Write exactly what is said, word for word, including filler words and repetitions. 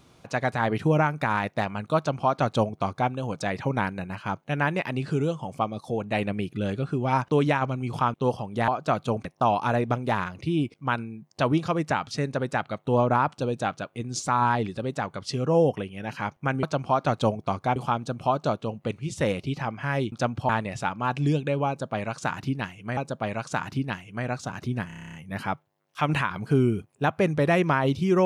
จะกระจายไปทั่วร่างกายแต่มันก็จำเพาะเจาะจงต่อกล้ามเนื้อหัวใจเท่านั้นนะครับดังนั้นเนี่ยอันนี้คือเรื่องของฟาร์มาโคไดนามิกเลยก็คือว่าตัวยามันมีความตัวของยาเจาะจงต่ออะไรบางอย่างที่มันจะวิ่งเข้าไปจับเช่นจะไปจับกับตัวรับจะไปจับจับเอนไซม์หรือจะไปจับกับเชื้อโรคอะไรเงี้ยนะครับมันมีจำเพาะเจาะจงต่อการมีความจำเพาะเจาะจงเป็นพิเศษที่ทำให้จำเพาะเนี่ยสามารถเลือกได้ว่าจะไปรักษาที่ไหนไม่ว่าจะไปรักษาที่ไหนไม่รักษาที่ไหนนะครับคำถามคือแล้วเป็นไปได้ไหมที่โร